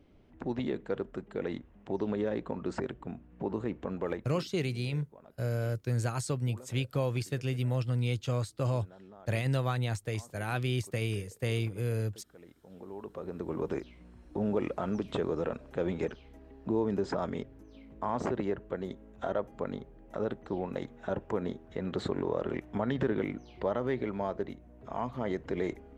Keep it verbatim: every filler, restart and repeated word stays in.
புதிய கருத்துக்களை புதுமையாய் கொண்டு சேர்க்கும் Pudugai pánbale. Rozšíriť im e, ten zásobník cvikov, vysvetliť im možno niečo z toho trénovania, z tej stravy, z tej... Z tej e, உங்களோடு பகிர்ந்து கொள்வது உங்கள் அன்பு சகோதரன் கவிஞர் கோவிந்தசாமி. ஆசிரியர் பணி அறப்பணி, அதற்கு உன்னை அர்ப்பணி என்று சொல்லுவார்கள். மனிதர்கள் பறவைகள் மாதிரி ஆகாயத்திலே